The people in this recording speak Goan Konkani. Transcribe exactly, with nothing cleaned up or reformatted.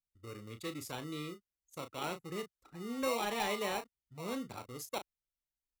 गर्मेच्या दिसांनी सकाळफुडें थंड वारें आयल्यार मन धादोसता.